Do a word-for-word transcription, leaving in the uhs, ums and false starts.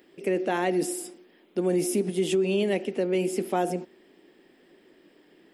secretários do município de Juína, que também se fazem